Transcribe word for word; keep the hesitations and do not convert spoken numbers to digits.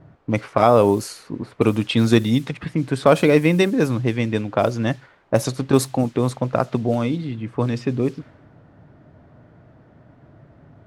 como é que fala, os, os produtinhos ali. Então, tipo assim, tu só chegar e vender mesmo, revender no caso, né? Essas tu teus, con- tem uns contatos bons aí de, de fornecedor.